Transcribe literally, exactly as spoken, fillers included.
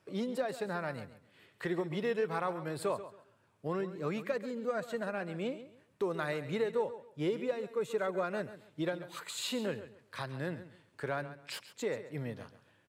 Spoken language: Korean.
인자하신 하나님, 그리고 미래를 바라보면서 오늘 여기까지 인도하신 하나님이 또 나의 미래도 예비할 것이라고 하는 이런 확신을 갖는 그러한 축제입니다.